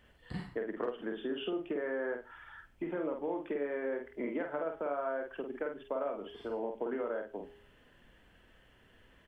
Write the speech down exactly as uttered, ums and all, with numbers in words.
για την πρόσκλησή σου και ήθελα να πω και για χαρά στα εξωτικά της παράδοσης. Πολύ ωραία εκπομπή.